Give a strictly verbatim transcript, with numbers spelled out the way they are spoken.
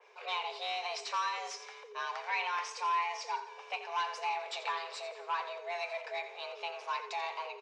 Come out of here, these tyres, uh, they're very nice tyres, got thick lugs there which are going to provide you really good grip in things like dirt and